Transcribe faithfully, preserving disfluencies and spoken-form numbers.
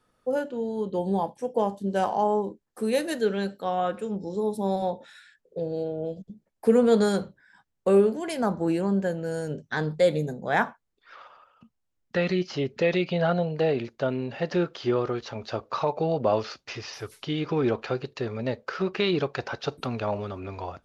해도 너무 아플 것 같은데, 아, 그 얘기 들으니까 좀 무서워서, 어, 그러면은 얼굴이나 뭐 이런 데는 안 때리는 거야? 때리지, 때리긴 하는데 일단 헤드 기어를 장착하고 마우스피스 끼고 이렇게 하기 때문에 크게 이렇게 다쳤던 경험은 없는 것 같아.